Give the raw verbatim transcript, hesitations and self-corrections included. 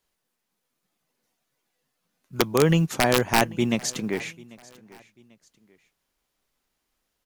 The burning fire had been extinguished.